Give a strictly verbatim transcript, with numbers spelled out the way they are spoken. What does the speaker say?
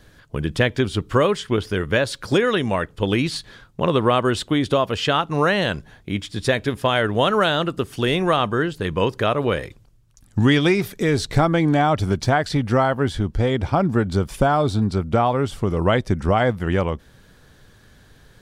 When detectives approached with their vests clearly marked police, one of the robbers squeezed off a shot and ran. Each detective fired one round at the fleeing robbers. They both got away. Relief is coming now to the taxi drivers who paid hundreds of thousands of dollars for the right to drive their yellow